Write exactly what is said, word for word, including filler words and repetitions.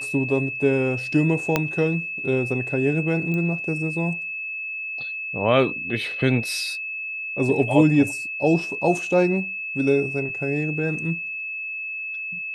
du, damit der Stürmer von Köln äh, seine Karriere beenden will nach der Saison? Ja, ich finde es Also, in obwohl die Ordnung. jetzt auf, aufsteigen, will er seine Karriere beenden?